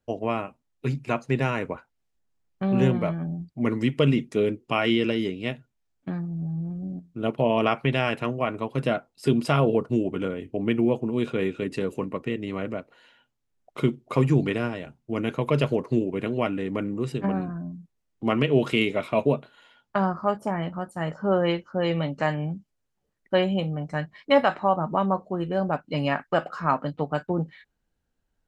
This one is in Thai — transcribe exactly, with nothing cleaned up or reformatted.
บอกว่าเอ้ยรับไม่ได้ว่ะอืเรื่องแบบมมันวิปริตเกินไปอะไรอย่างเงี้ยอืมแล้วพอรับไม่ได้ทั้งวันเขาก็จะซึมเศร้าหดหู่ไปเลยผมไม่รู้ว่าคุณอุ้ยเคยเคยเจอคนประเภทนี้ไหมแบบคือเขาอยู่ไม่ได้อ่ะวันนั้นเขาก็จะหดหู่ไปทั้งวันเลยมันรู้สึกอ่มันามันไม่โอเคกับเขาอ่ะอ่าเข้าใจเข้าใจเคยเคยเหมือนกันเคยเห็นเหมือนกันเนี่ยแต่พอแบบว่ามาคุยเรื่องแบบอย่างเงี้ยแบบข่าวเป็นตัวการ์ตูน